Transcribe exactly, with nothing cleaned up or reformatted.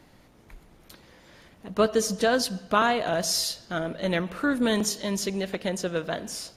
But this does buy us um, an improvement in significance of events.